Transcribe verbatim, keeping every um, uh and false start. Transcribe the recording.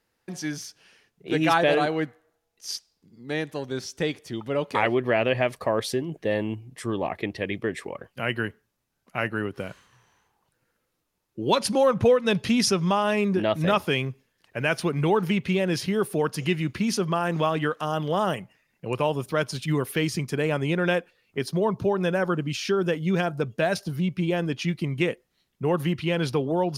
is the He's guy better. that I would mantle this take to, but okay. I would rather have Carson than Drew Lock and Teddy Bridgewater. I agree. I agree with that. What's more important than peace of mind? Nothing. Nothing. And that's what NordVPN is here for, to give you peace of mind while you're online. And with all the threats that you are facing today on the internet, it's more important than ever to be sure that you have the best V P N that you can get. NordVPN is the world's